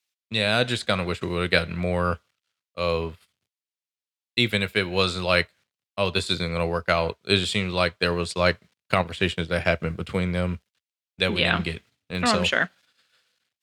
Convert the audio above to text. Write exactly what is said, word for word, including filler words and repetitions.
Yeah, I just kinda wish we would've gotten more of even if it wasn't like, "Oh, this isn't gonna work out." It just seems like there was, like, conversations that happened between them that we Yeah. didn't get, and Oh, I'm so sure.